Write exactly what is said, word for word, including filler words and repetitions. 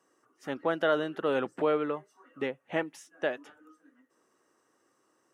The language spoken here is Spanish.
Se encuentra dentro del pueblo de Hempstead.